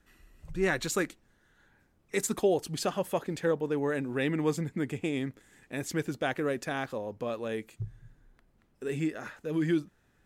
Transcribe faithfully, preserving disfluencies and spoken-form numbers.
But yeah, just like, it's the Colts. We saw how fucking terrible they were, and Raymond wasn't in the game, and Smith is back at right tackle. But like, he uh, he was